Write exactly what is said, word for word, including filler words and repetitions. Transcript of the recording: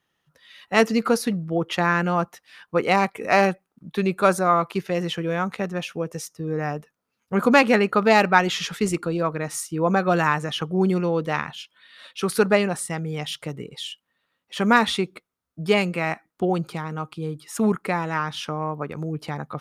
Eltűnik az, hogy bocsánat, vagy elk eltűnik az a kifejezés, hogy olyan kedves volt ez tőled. Amikor megjelenik a verbális és a fizikai agresszió, a megalázás, a gúnyolódás, sokszor bejön a személyeskedés. És a másik gyenge pontjának egy szurkálása, vagy a múltjának a